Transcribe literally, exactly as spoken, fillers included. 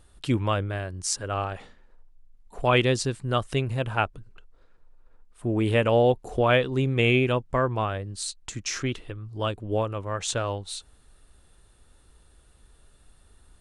"You, my man," said I, quite as if nothing had happened, for we had all quietly made up our minds to treat him like one of ourselves.